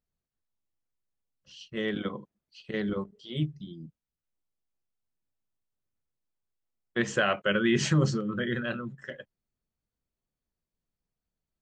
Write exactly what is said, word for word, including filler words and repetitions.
Hello, Hello Kitty. Esa, perdidísimos, no hay una nunca.